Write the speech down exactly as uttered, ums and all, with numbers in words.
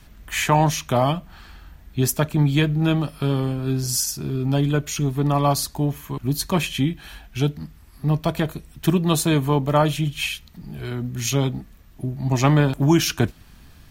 książka jest takim jednym z najlepszych wynalazków ludzkości, że no tak jak trudno sobie wyobrazić, że możemy łyżkę